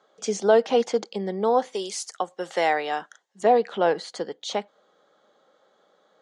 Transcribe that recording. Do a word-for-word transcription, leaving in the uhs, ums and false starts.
It is located in the northeast of Bavaria, very close to the Czech.